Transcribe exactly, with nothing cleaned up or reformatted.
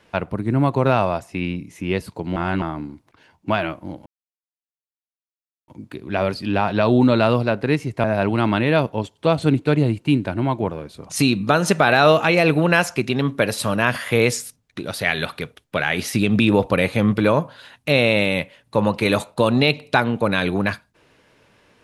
Claro, porque no me acordaba si, si es como una, bueno, que la, vers- la, la uno, la dos, la tres, si está de alguna manera, o todas son historias distintas, no me acuerdo de eso. Sí, van separados. Hay algunas que tienen personajes, o sea, los que por ahí siguen vivos, por ejemplo, eh, como que los conectan con algunas